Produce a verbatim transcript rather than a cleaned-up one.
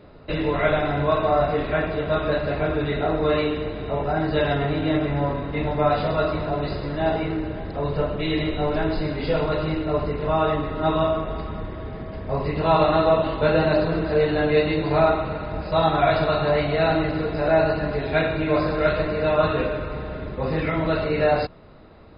على من وقع في الحج قبل التحلل الأول أو أنزل منيا بمباشرة أو استمناء أو تقبيل أو لمس بشهوة أو تكرار نظر أو تكرار نظر بدنة فإن لم يجدها صام عشرة أيام ثلاثة في الحج وسبعة إذا رجع وفي العمرة إذا